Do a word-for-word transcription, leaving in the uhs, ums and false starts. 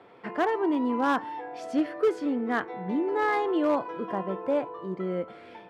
宝船には七福神がみんな笑みを浮かべている。